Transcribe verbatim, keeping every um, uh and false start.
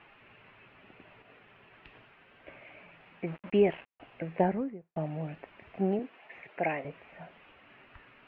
Сбер здоровью поможет с ним справиться.